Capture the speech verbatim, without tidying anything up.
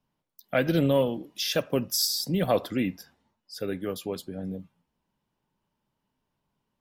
"I didn't know shepherds knew how to read," said a girl's voice behind him.